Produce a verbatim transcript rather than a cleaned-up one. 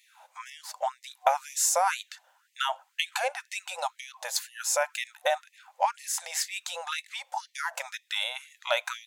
moves on the other side. Now, I'm kind of thinking about this for a second, and honestly speaking, like, people back in the day, like our